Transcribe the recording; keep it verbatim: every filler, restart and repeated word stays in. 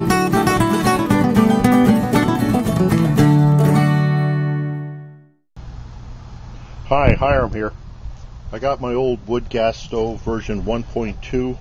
Hi, Hiram here. I got my old wood gas stove version one point two